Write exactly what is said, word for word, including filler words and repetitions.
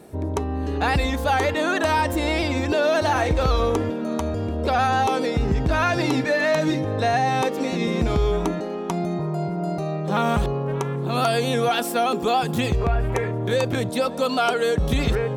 And if I do that thing, you know, like, oh, call me, call me, baby, let me know. Huh? I'm you want somebody, baby, joke on my ready.